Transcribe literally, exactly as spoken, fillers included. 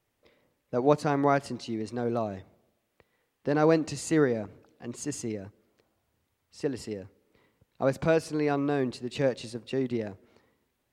that what I am writing to you is no lie. Then I went to Syria and Cilicia. Cilicia. I was personally unknown to the churches of Judea